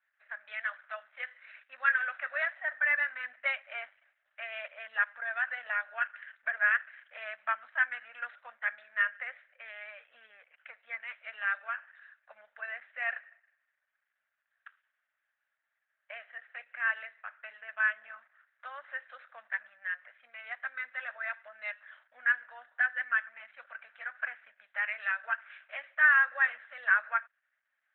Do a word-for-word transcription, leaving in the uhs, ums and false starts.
también autopsias. Y bueno, lo que voy a hacer brevemente es eh, en la prueba del agua, ¿verdad? Eh, vamos a medir los contaminantes eh, y, que tiene el agua, como puede ser heces fecales, papel de baño, todos estos contaminantes. Inmediatamente le voy a poner unas gotas de magnesio porque quiero precipitar el agua. Esta agua es el agua